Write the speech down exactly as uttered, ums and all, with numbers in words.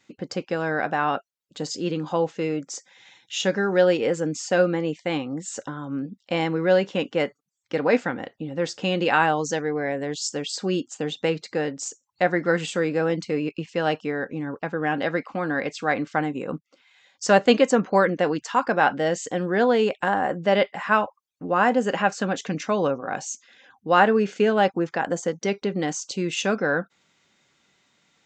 particular about just eating whole foods. Sugar really is in so many things, um, and we really can't get get away from it. You know, there's candy aisles everywhere. There's there's sweets. There's baked goods. Every grocery store you go into, you, you feel like you're, you know, every around every corner, it's right in front of you. So I think it's important that we talk about this and really uh, that it how why does it have so much control over us? Why do we feel like we've got this addictiveness to sugar?